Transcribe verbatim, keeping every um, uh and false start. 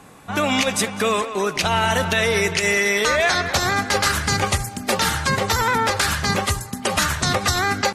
तुम मुझको उधार दे दे।